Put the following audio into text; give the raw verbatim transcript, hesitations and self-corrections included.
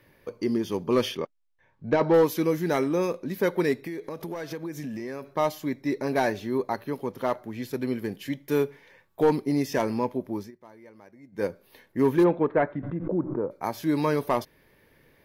Emerson Blanche là. D'abord, selon le journal là, il fait connaître que l'entourage brésilien pas souhaité engager avec un contrat pour juste deux mille vingt-huit comme initialement proposé par Real Madrid. Ils voulaient un contrat qui plus coûte, assurément une façon